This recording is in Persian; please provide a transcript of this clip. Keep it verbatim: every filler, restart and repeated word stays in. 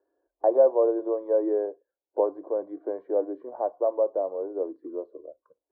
اگر وارد دنیای بازیکن دیفرنشیال بشیم حتما باید در مورد داوید سیلوا صحبت کنیم.